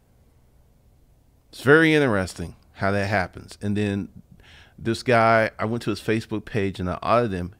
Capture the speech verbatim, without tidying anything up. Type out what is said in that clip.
It's very interesting how that happens. And then this guy, I went to his Facebook page and I audited him.